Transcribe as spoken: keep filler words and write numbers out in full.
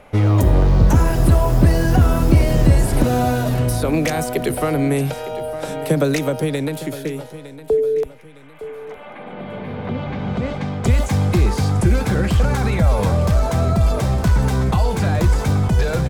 Some guy skipped in front of me. Can't believe I paid an entry fee. Dit is Truckers Radio. Altijd de